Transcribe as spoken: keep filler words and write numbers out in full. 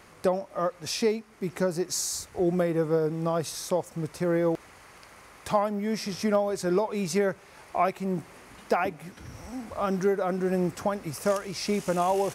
don't hurt the sheep because it's all made of a nice soft material. Time usage, you know, it's a lot easier. I can dag one hundred, one twenty, thirty sheep an hour